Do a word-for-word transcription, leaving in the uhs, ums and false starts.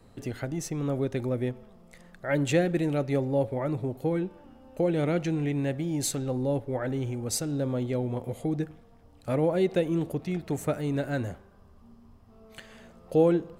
Эти хадисы именно в этой главе. عن جابر رضي الله عنه قال قال رجل للنبي صلى الله عليه وسلم يوم أحد أرأيت إن قتلت فأين أنا؟ قال